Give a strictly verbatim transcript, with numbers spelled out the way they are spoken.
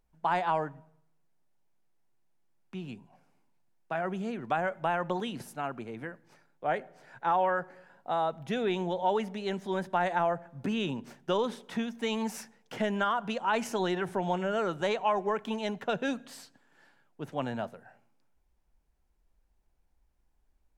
by our being, by our behavior, by our, by our beliefs, not our behavior, right? Our uh, doing will always be influenced by our being. Those two things cannot be isolated from one another. They are working in cahoots with one another.